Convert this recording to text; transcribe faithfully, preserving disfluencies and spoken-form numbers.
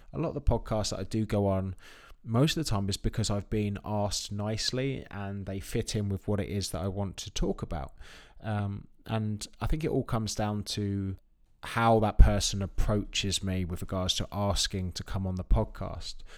A lot of the podcasts that I do go on, most of the time is because I've been asked nicely and they fit in with what it is that I want to talk about. Um, and I think it all comes down to how that person approaches me with regards to asking to come on the podcast.